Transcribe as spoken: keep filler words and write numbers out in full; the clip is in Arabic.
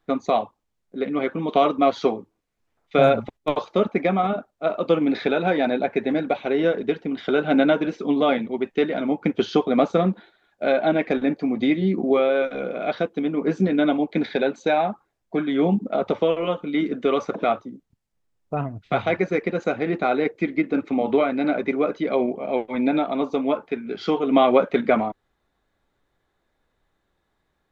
كان صعب لانه هيكون متعارض مع الشغل. ف- فاهم. فاخترت جامعه اقدر من خلالها، يعني الاكاديميه البحريه قدرت من خلالها ان انا ادرس اونلاين، وبالتالي انا ممكن في الشغل مثلا آه، انا كلمت مديري واخدت منه اذن ان انا ممكن خلال ساعه كل يوم اتفرغ للدراسه بتاعتي. فاهمك فاهمك. فحاجه زي كده سهلت عليا كتير جدا في موضوع ان انا ادير وقتي او او ان انا انظم وقت الشغل مع وقت الجامعه.